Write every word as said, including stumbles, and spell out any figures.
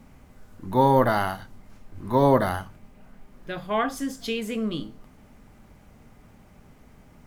Ghoda, Ghoda. The horse is chasing me.